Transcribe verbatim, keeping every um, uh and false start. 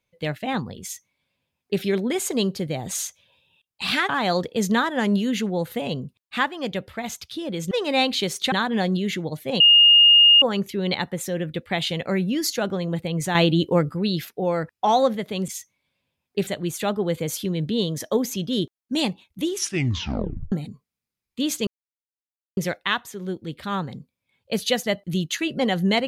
their families. If you're listening to this, having a child is not an unusual thing. Having a depressed kid is not an anxious child, not an unusual thing. Going through an episode of depression, or you struggling with anxiety or grief or all of the things if that we struggle with as human beings, O C D, man, these things are common. These things are absolutely common. It's just that the treatment of medication